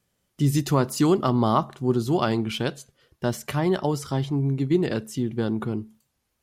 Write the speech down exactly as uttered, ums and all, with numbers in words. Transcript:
Die Situation am Markt wurde so eingeschätzt, dass keine ausreichenden Gewinne erzielt werden können.